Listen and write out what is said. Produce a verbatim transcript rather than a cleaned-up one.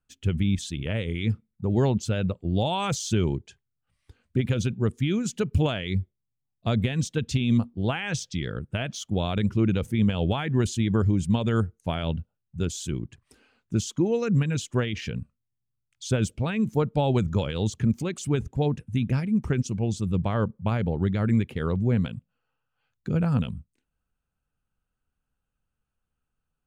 to V C A. The World said lawsuit because it refused to play against a team last year. That squad included a female wide receiver whose mother filed the suit. The school administration says playing football with Goyles conflicts with, quote, the guiding principles of the Bible regarding the care of women. Good on them.